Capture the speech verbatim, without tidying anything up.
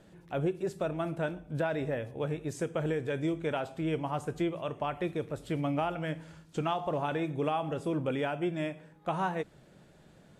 अभी इस पर मंथन जारी है। वहीं इससे पहले जदयू के राष्ट्रीय महासचिव और पार्टी के पश्चिम बंगाल में चुनाव प्रभारी गुलाम रसूल बलियाबी ने कहा है